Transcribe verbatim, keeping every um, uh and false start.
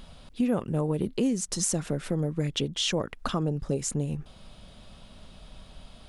You don't know what it is to suffer from a wretched, short, commonplace name.